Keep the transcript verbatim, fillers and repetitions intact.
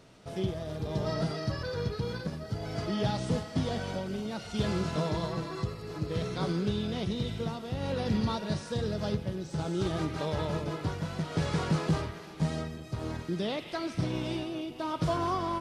Cielo, y a sus pies ponía cientos de jazmines y claveles, madre selva y pensamiento. Descansita por